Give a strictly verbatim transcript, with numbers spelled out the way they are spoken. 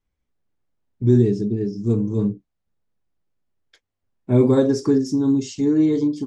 Beleza, beleza, vamos, vamos. Aí eu guardo as coisas assim na mochila e a gente